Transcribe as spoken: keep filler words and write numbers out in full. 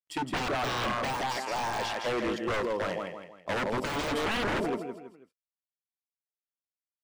two dot com backslash Heritage Growth Plan.